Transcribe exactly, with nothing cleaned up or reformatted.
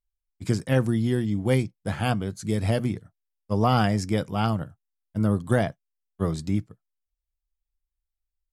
Because every year you wait, the habits get heavier, the lies get louder, and the regret grows deeper.